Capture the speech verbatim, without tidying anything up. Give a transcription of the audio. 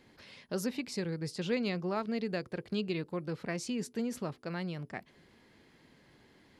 Зафиксирует достижения главный редактор книги рекордов России Станислав Кононенко.